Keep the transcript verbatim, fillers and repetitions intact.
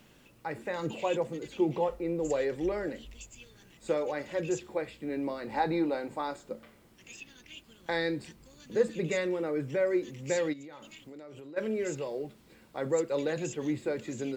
I found quite often that school got in the way of learning. So I had this question in mind, how do you learn faster? And this began when I was very, very young. When I was eleven years old, I wrote a letter to researchers in the